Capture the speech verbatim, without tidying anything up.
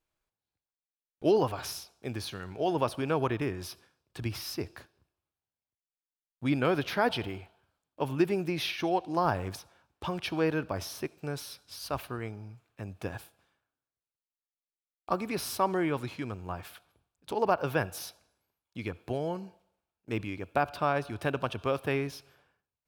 All of us in this room, all of us, we know what it is to be sick. We know the tragedy of living these short lives punctuated by sickness, suffering, and death. I'll give you a summary of the human life. It's all about events. You get born, maybe you get baptized, you attend a bunch of birthdays,